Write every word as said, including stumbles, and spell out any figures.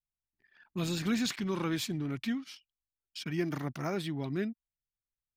Les esglésies que no rebessin donatius serien reparades igualment.